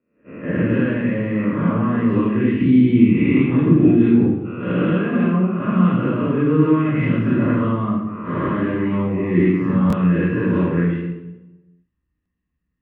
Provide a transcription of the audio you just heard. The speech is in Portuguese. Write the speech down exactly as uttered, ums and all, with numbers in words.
É, mas eu creio que tem muito público. É, é uma massa. Talvez eu dê uma chance pra dar uma, uma olhada em algum deles, uma dessas obras.